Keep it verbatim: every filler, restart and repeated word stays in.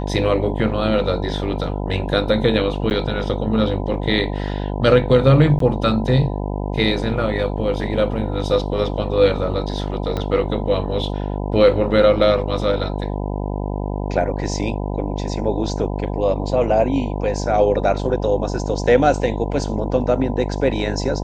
sino algo que uno de verdad disfruta. Me encanta que hayamos podido tener esta conversación porque me recuerda lo importante que es en la vida poder seguir aprendiendo estas cosas cuando de verdad las disfrutas. Espero que podamos poder volver a hablar más adelante. Claro que sí, con muchísimo gusto que podamos hablar y pues abordar sobre todo más estos temas. Tengo pues un montón también de experiencias